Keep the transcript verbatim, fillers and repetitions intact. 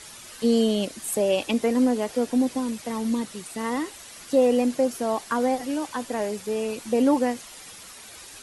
Y se, entonces la novia quedó como tan traumatizada que él empezó a verlo a través de belugas